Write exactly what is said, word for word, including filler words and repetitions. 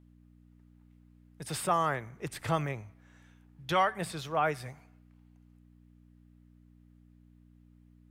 It's a sign. It's coming. Darkness is rising.